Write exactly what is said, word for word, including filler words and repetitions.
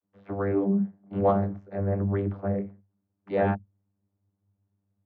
through once and then replay. Yeah.